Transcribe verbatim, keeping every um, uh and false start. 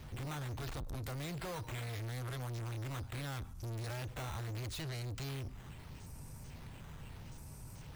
rimane in questo appuntamento che noi avremo ogni venerdì mattina in diretta alle dieci e venti